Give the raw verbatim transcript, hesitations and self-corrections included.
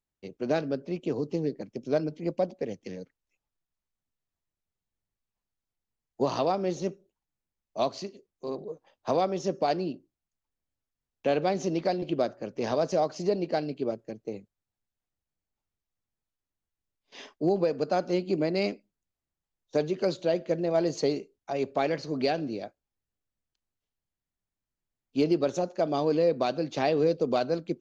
प्रधानमंत्री के होते हुए करते, प्रधानमंत्री के पद पे रहते हुए। वो हवा में से ऑक्सीजन, हवा में से पानी टरबाइन से निकालने की बात करते हैं, हवा से ऑक्सीजन निकालने की बात करते हैं। वो बताते हैं कि मैंने सर्जिकल स्ट्राइक करने वाले पायलट्स को ज्ञान दिया, यदि बरसात का माहौल है, बादल छाए हुए, तो बादल के